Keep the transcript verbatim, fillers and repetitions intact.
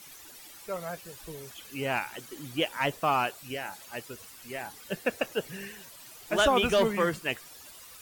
Don't act so foolish. Yeah, yeah. I thought, yeah, I just, yeah. Let me go movie. first next.